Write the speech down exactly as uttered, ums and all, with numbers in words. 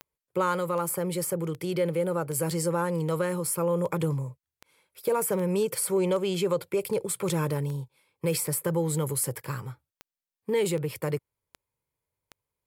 Plánovala jsem, že se budu týden věnovat zařizování nového salonu a domu. Chtěla jsem mít svůj nový život pěkně uspořádaný, než se s tebou znovu setkám. Ne, že bych tady